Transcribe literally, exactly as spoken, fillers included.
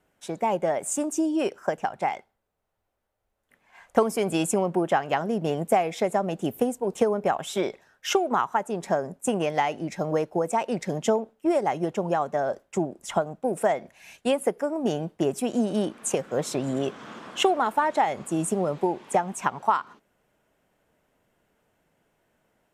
时代的新机遇和挑战。通讯及新闻部长杨立明在社交媒体 Facebook 贴文表示，数码化进程近年来已成为国家议程中越来越重要的组成部分，因此更名别具意义，切合时宜。数码发展及新闻部将强化